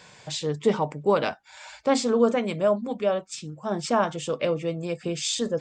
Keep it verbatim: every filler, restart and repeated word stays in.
是最好不过的。但是如果在你没有目标的情况下，就是哎，我觉得你也可以试着